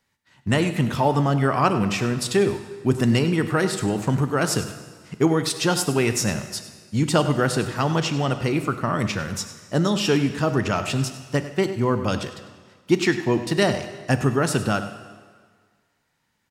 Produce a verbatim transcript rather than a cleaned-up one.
Now you can call them on your auto insurance too with the Name Your Price tool from Progressive. It works just the way it sounds. You tell Progressive how much you want to pay for car insurance, and they'll show you coverage options that fit your budget. Get your quote today at progressive dot com.